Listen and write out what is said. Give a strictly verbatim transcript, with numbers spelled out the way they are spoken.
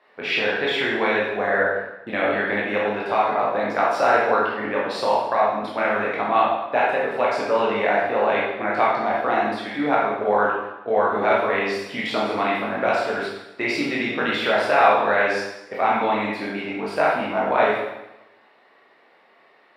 a shared history with, where, you know, you're going to be able to talk about things outside of work. You're going to be able to solve problems whenever they come up. That type of flexibility, I feel like when I talk to my friends who do have a board or who have raised huge sums of money from investors, they seem to be pretty stressed out. Whereas if I'm going into a meeting with Stephanie, my wife,